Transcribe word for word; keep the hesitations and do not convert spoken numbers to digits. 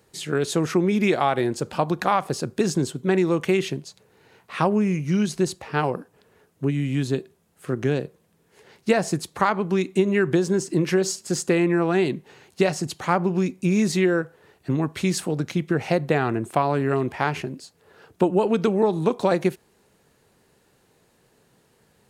or a social media audience, a public office, a business with many locations. How will you use this power? Will you use it for good? Yes, it's probably in your business interests to stay in your lane. Yes, it's probably easier and more peaceful to keep your head down and follow your own passions. But what would the world look like if